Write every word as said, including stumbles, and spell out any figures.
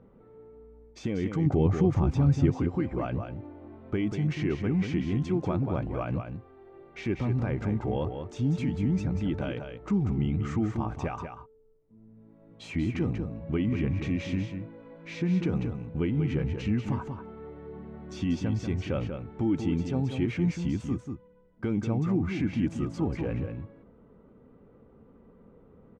现为中国书法家协会会员，北京市文史研究馆馆员，是当代中国极具影响力的著名书法家。学正为人之师，身正为人之范。启湘先生不仅教学生习字，更教入室弟子做人。